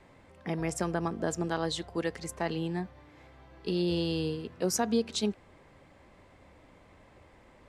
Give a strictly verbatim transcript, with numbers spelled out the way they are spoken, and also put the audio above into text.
a imersão das mandalas de cura cristalina. E eu sabia que tinha